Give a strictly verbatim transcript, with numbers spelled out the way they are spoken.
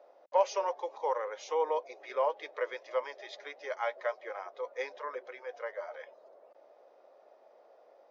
Possono concorrere solo i piloti preventivamente iscritti al campionato entro le prime tre gare.